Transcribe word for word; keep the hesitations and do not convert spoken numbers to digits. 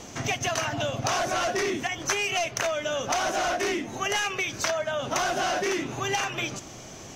के जवानों आजादी, जंजीरें तोड़ो आजादी, गुलामी छोड़ो आजादी, गुलामी